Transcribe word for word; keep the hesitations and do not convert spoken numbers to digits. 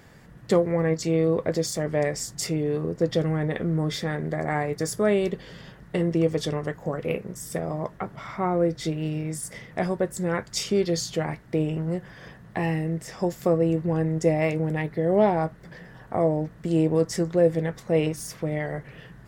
don't want to do a disservice to the genuine emotion that I displayed in the original recording. So apologies. I hope it's not too distracting, and hopefully one day when I grow up, I'll be able to live in a place where